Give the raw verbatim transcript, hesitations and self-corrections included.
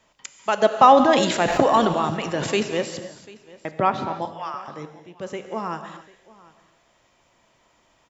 But the powder, if I put on, !wah! Make the face very smooth. I brush some more, !wah! The people say, !wah!